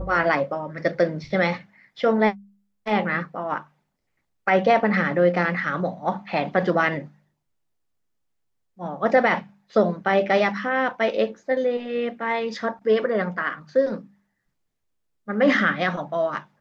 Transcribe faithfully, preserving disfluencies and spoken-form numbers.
บาไหล่ปอมันจะตึงใช่ไหมช่วงแรกแรกนะปออะไปแก้ปัญหาโดยการหาหมอแผนปัจจุบันหมอก็จะแบบส่งไปกายภาพไปเอ็กซเรย์ไปช็อตเวฟอะไรต่างๆซึ่งมันไม่หายอะของปออะ